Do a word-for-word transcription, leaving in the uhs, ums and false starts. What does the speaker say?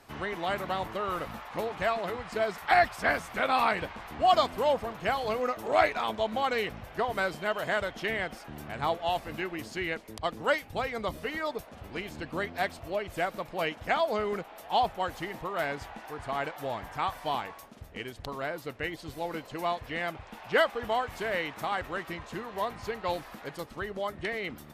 Green light around third. Cole Calhoun says access denied. What a throw from Calhoun, right on the money. Gomez never had a chance. And how often do we see it? A great play in the field leads to great exploits at the plate. Calhoun off Martin Perez. We're tied at one. Top five. It is Perez, a bases loaded, two-out jam. Jeffrey Marte, tie-breaking two-run single. It's a three one game.